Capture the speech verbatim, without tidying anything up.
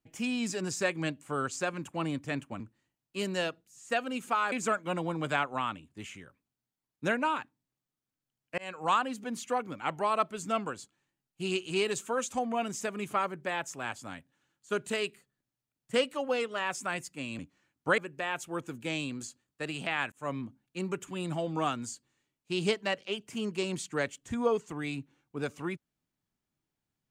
tease in the segment for seven twenty and ten twenty. In the seventy-five, Braves aren't going to win without Ronnie this year. They're not. And Ronnie's been struggling. I brought up his numbers. He he hit his first home run in seventy-five at-bats last night. So take, take away last night's game, break at-bats worth of games that he had from in between home runs. He hit in that eighteen-game stretch, two oh three with a three